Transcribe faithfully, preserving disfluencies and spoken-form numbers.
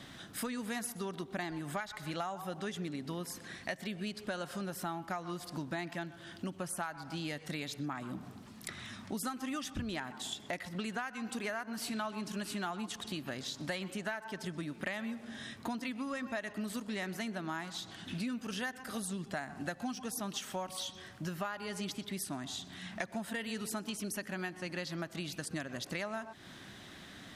Foi o vencedor do Prémio Vasco Vilalva dois mil e doze, atribuído pela Fundação Carl Ludwig Gulbenkian no passado dia três de maio. Os anteriores premiados, a credibilidade e notoriedade nacional e internacional indiscutíveis da entidade que atribui o prémio, contribuem para que nos orgulhemos ainda mais de um projeto que resulta da conjugação de esforços de várias instituições: a Confraria do Santíssimo Sacramento da Igreja Matriz da Senhora da Estrela,